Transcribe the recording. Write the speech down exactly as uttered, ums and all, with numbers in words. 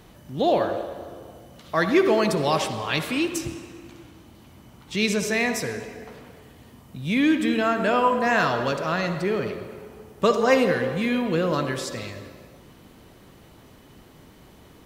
Lord, are you going to wash my feet? Jesus answered, You do not know now what I am doing, but later you will understand.